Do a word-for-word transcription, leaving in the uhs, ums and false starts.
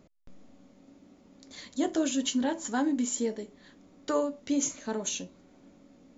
я тоже очень рад с вами беседой то песнь хороший